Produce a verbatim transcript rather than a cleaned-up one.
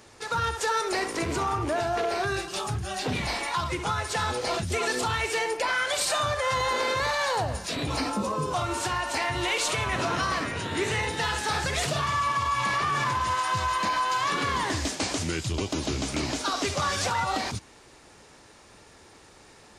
Warte mit den Sonne auf die Freundschaft, diese zwei sind gar nicht Sonne. Unzertrennlich gehen wir voran, wir sind das große Gespann. Mit Rückensinn auf die Freundschaft.